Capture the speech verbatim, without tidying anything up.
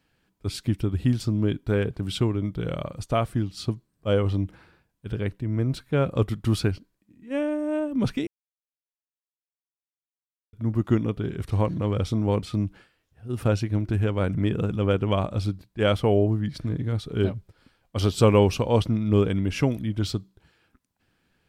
der skifter det hele tiden med, da, da vi så den der Starfield, så var jeg jo sådan, er det rigtige mennesker? Og du, du sagde, ja, måske. Nu begynder det efterhånden at være sådan, hvor det sådan, jeg ved faktisk ikke, om det her var animeret, eller hvad det var. Altså, det er så overbevisende, ikke også? Ja. Øh, og så, så er der jo så også noget animation i det, så